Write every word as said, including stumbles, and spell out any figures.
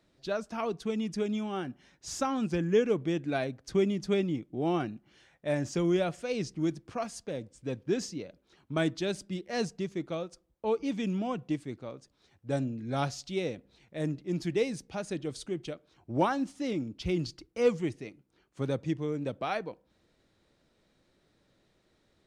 Just how twenty twenty-one sounds a little bit like twenty twenty-one. And so we are faced with prospects that this year might just be as difficult or even more difficult than last year. And in today's passage of scripture, one thing changed everything for the people in the Bible.